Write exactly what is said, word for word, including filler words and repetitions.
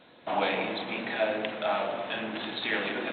ways because, uh, and sincerely, because